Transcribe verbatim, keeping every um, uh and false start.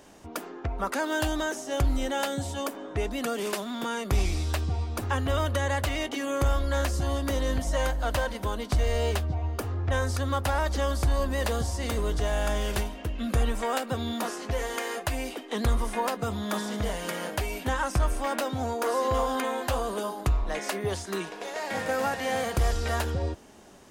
Makamano masem nyiranso, baby no they won't mind me. I know that I did you wrong, nansu me them say I thought the bunny che. Nansu my pacha so me don't see what Jamie. Penny for a bum must be, and number for a bum must be. Now I saw for a bum, no no no no, like seriously. Okay, what the